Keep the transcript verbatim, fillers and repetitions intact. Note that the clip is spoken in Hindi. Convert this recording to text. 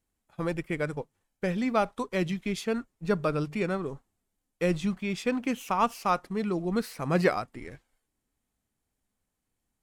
हमें दिखेगा। देखो पहली बात तो एजुकेशन जब बदलती है ना ब्रो, एजुकेशन के साथ साथ में लोगों में समझ आती है।